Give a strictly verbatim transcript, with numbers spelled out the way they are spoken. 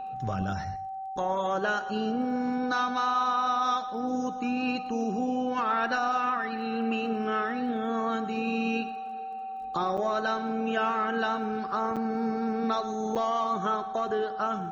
वाला है। क़ाला इन्नमा ऊतीतुहु अला इल्मिन इंदी अवलम यअलम अन्नल्लाह क़द